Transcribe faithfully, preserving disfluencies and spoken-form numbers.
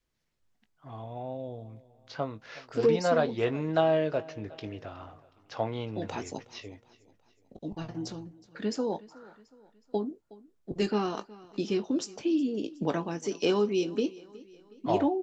어, 참, 우리나라 그래서, 옛날 같은 느낌이다. 정이 어, 있는 게, 맞아. 그치? 어, 어, 완전. 그래서, 어, 내가 이게 홈스테이 뭐라고 하지? 에어비앤비? 어, 이런